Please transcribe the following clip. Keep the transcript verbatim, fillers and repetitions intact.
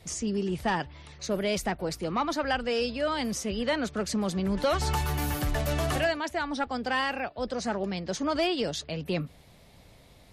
sensibilizar sobre esta cuestión. Vamos a hablar de ello enseguida, en los próximos minutos, pero además te vamos a contar otros argumentos. Uno de ellos, el tiempo.